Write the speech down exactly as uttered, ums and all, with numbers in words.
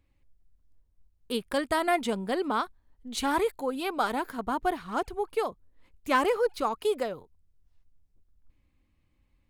એકલતાના જંગલમાં જ્યારે કોઈએ મારા ખભા પર હાથ મૂક્યો ત્યારે હું ચોંકી ગયો.